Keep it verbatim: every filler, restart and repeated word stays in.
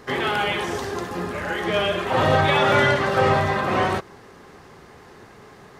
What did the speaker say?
Very nice. Very good. All together.